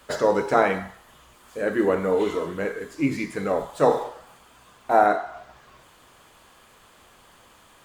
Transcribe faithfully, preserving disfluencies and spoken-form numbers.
all the time. Everyone knows, or it's easy to know. So, uh,